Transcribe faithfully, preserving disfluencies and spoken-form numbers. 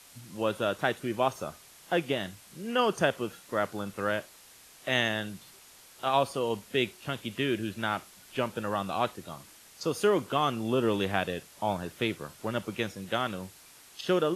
was uh, Tai Tuivasa. Again, no type of grappling threat, and also a big chunky dude who's not jumping around the octagon. So Ciryl Gane literally had it all in his favor. Went up against Ngannou, showed a